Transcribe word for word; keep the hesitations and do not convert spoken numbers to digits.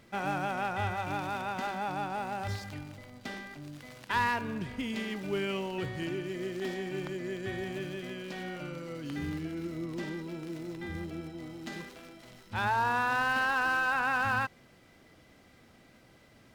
Ask, and he will hear you. Ask